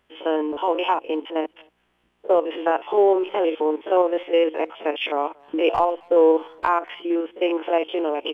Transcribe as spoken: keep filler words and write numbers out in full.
and Holy Hat Internet services at home, telephone services, et cetera. They also ask you things like, you know, like